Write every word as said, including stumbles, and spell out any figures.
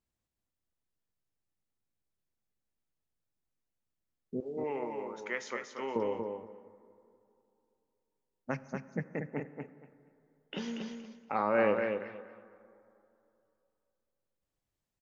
Uh, qué suertudo. A ver.